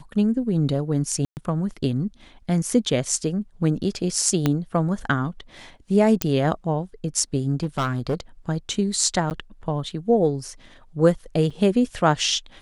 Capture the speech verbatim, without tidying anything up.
darkening the window when seen from within and suggesting, when it is seen from without, the idea of its being divided by two stout party walls, with a heavy thrust